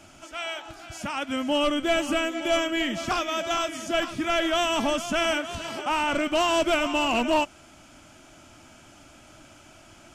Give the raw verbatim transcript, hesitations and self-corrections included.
صد مرد زنده می شود از ذکر یا حسین ارباب ما